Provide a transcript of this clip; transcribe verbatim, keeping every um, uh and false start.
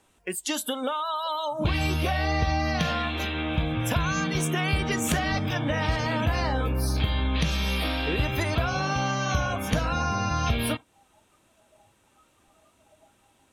It's just a long weekend, tiny stage and second hands. If it all stops.